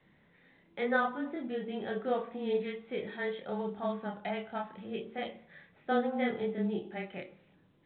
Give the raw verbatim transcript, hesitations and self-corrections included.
An opposite building, a group of teenagers sit hunched over piles of aircraft headsets, storing them into neat packets.